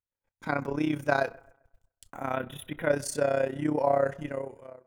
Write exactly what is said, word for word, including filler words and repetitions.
kind of believe that uh, just because uh, you are, you know, uh,